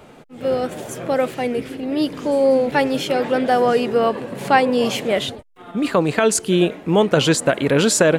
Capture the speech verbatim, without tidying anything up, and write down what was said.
Było sporo fajnych filmików, fajnie się oglądało i było fajnie i śmiesznie. Michał Michalski, montażysta i reżyser,